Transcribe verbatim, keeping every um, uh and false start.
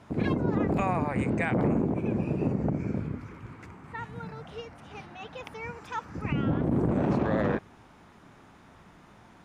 Oh, you got me. Some little kids can make it through tough grass. That's right.